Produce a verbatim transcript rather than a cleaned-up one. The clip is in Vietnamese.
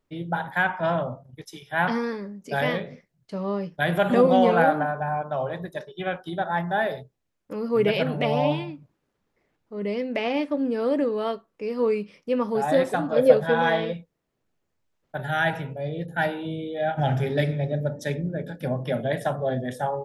cái bạn khác cơ, cái chị khác. À, chị khác. Đấy. Trời ơi, Đấy, Vân Hùng đâu Ngô là nhớ. là là nổi lên từ trận ký ký bạc Anh đấy. Ôi, hồi Mình đấy biết Vân em Hùng bé. Ngô. Hồi đấy em bé không nhớ được. Cái hồi nhưng mà hồi xưa Đấy, cũng xong có rồi nhiều phần phim hay. hai phần hai thì mới thay ờ, Hoàng Thùy Linh là nhân vật chính rồi các kiểu các kiểu đấy, xong rồi về sau